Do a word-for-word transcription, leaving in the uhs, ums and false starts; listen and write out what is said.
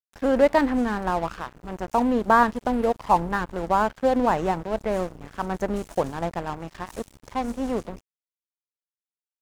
คือด้วยการทำงานเราอะค่ะมันจะต้องมีบ้างที่ต้องยกของหนักหรือว่าเคลื่อนไหวอย่างรวดเร็วอย่างเงี้ยค่ะมันจะมีผลอะไรกับเราไหมคะไอ้แท่นที่อยู่ตรง